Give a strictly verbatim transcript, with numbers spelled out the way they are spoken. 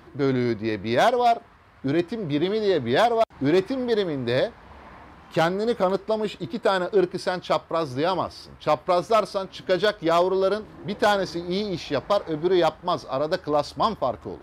bölüğü diye bir yer var. Üretim birimi diye bir yer var. Üretim biriminde kendini kanıtlamış iki tane ırkı sen çaprazlayamazsın. Çaprazlarsan çıkacak yavruların bir tanesi iyi iş yapar, öbürü yapmaz. Arada klasman farkı olur.